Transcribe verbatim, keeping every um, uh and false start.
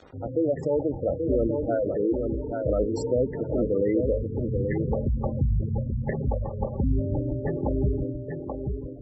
I think I told him for two hundred pounds each, but I was stoked. I couldn't believe it. I couldn't believe it.